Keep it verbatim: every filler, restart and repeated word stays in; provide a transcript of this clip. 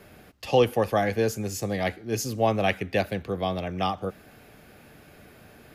totally forthright with this, and this is something I this is one that I could definitely improve on that I'm not perfect.